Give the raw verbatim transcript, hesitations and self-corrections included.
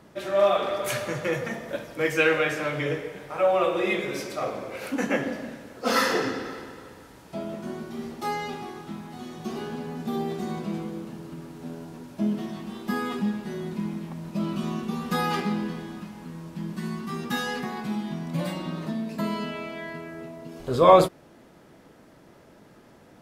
Drug. Makes everybody sound good. I don't want to leave this tunnel. As long as